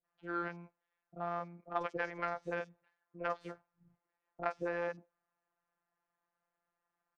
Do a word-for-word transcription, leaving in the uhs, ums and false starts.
urine. Um, I looked at him and I said, no, sir. I said,